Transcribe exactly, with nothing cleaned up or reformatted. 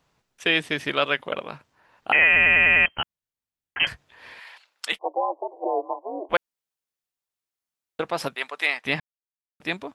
Sí, sí, sí, la recuerda. Ah, ¿y qué puedo hacer? Pues, otro pasatiempo tienes? ¿Tienes tiempo?